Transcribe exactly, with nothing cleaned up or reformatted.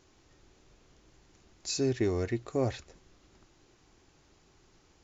cirio рекорд